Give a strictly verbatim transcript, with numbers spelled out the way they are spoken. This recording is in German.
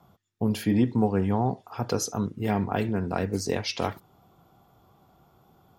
Und Philippe Morillon hat das am, ja am eigenen Leibe sehr stark.